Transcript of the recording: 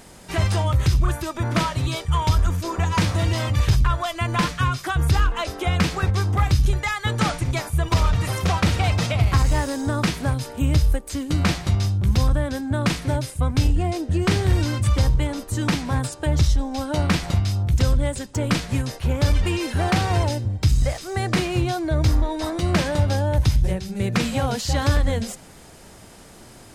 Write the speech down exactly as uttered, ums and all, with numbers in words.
On, we'll still be partying on through the afternoon. And when the night out comes out again, we'll be breaking down the door to get some more of this funk kick. I got enough love here for two, more than enough love for me and you. Step into my special world, don't hesitate, you can be heard. Let me be your number one lover, let me be your shining star.